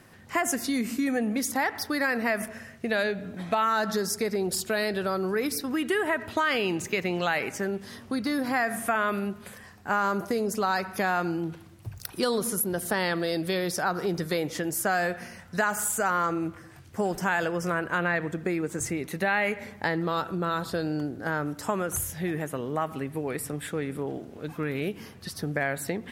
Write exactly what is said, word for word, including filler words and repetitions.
Has a few human mishaps. We don't have, you know, barges getting stranded on reefs, but we do have planes getting late, and we do have um, um, things like um, illnesses in the family and various other interventions. So thus um, Paul Taylor was un- unable to be with us here today, and Ma- Martin um, Thomas, who has a lovely voice, I'm sure you will agree, just to embarrass him.